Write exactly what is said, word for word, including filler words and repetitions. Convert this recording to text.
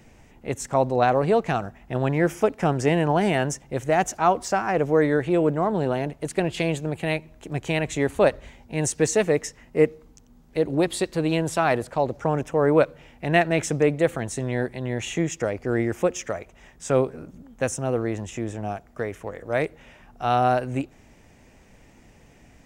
It's called the lateral heel counter. And when your foot comes in and lands, if that's outside of where your heel would normally land, it's going to change the mechanic, mechanics of your foot. In specifics, it, it whips it to the inside. It's called a pronatory whip. And that makes a big difference in your, in your shoe strike or your foot strike. So that's another reason shoes are not great for you, right? Uh, the